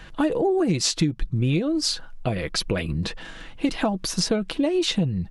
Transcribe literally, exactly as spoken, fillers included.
"I always stoop at meals," I explained. "It helps the circulation."